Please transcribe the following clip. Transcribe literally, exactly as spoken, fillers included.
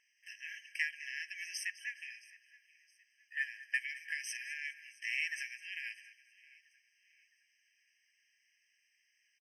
Não quero nada, mas eu sempre levava. Levava um casaco, um tênis, eu adorava.